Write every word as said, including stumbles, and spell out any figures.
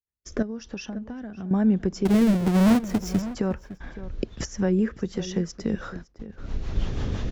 С того, что Шантара о маме потеряли двенадцать сестер в своих путешествиях.